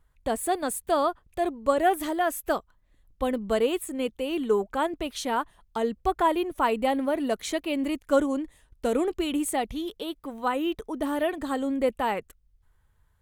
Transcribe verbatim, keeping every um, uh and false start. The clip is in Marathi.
तसं नसतं तर बरं झालं असतं, पण बरेच नेते लोकांपेक्षा अल्पकालीन फायद्यांवर लक्ष केंद्रित करून तरुण पिढीसाठी एक वाईट उदाहरण घालून देतायत.